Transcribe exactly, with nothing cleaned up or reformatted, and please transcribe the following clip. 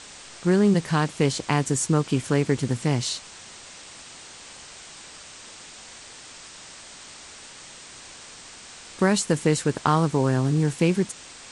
Grilling the codfish adds a smoky flavor to the fish. Brush the fish with olive oil and your favorite